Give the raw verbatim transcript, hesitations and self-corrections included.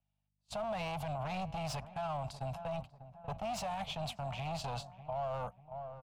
Some may even read these accounts and think that these actions from Jesus are